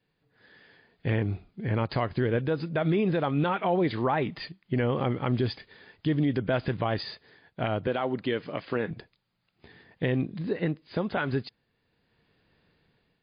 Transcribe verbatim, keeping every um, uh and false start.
And and I'll talk through it. That doesn't that means that I'm not always right. You know, I'm I'm just giving you the best advice uh, that I would give a friend. And and sometimes it's